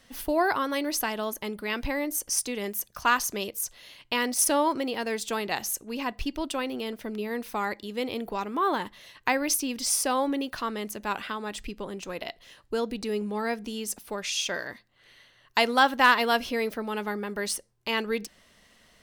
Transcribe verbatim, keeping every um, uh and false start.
Four online recitals and grandparents, students, classmates, and so many others joined us. We had people joining in from near and far, even in Guatemala. I received so many comments about how much people enjoyed it. We'll be doing more of these for sure. I love that. I love hearing from one of our members and re-